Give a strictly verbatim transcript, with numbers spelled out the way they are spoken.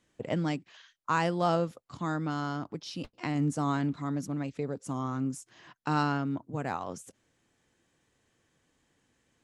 And like, I love Karma, which she ends on. Karma is one of my favorite songs. Um, what else?